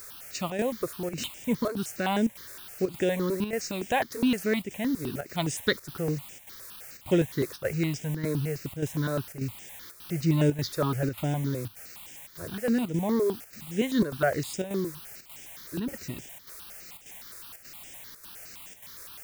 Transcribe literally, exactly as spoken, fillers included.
child before you understand what's going on here. So that to me is very Dickensian, that kind of spectacle politics, like here's the name, here's the personality, did you know this child had a family? Like, I don't know, the moral vision of that is so limited.